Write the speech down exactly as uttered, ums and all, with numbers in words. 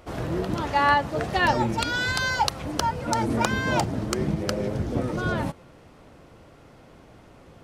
Come on, guys, let's go.